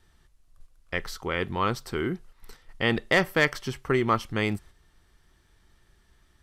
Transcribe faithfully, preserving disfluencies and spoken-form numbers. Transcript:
x squared minus two. And fx just pretty much means